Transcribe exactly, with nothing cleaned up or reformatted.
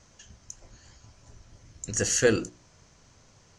the fill